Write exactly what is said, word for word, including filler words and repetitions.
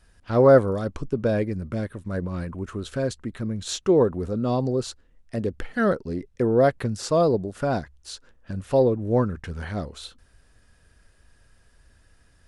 However, I put the bag in the back of my mind, which was fast becoming stored with anomalous and apparently irreconcilable facts, and followed Warner to the house.